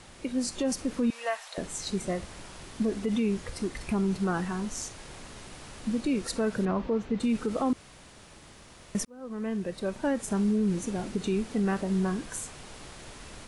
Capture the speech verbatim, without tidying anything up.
"It was just before you left us," she said, "that the Duke took to coming to my house. The Duke spoken of was the Duke of Om. I well remember to have heard some rumours about the Duke and Madame Max.